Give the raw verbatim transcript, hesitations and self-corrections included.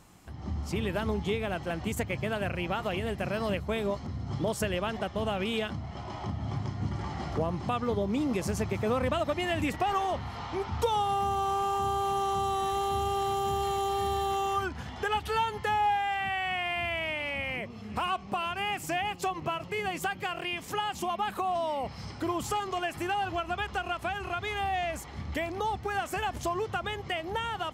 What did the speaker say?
Sí, le dan un llega al atlantista que queda derribado ahí en el terreno de juego. No se levanta todavía. Juan Pablo Domínguez es el que quedó derribado. Viene el disparo. ¡Gol del Atlante! Aparece Edson Partida y saca riflazo abajo, cruzando la estirada del guardameta Rafael Ramírez, que no puede hacer absolutamente nada.